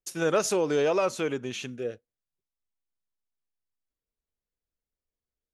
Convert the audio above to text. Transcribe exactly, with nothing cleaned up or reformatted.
İşte nasıl oluyor? Yalan söyledin şimdi.